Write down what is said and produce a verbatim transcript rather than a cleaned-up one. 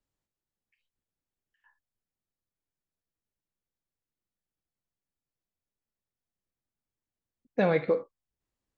Então, é que eu,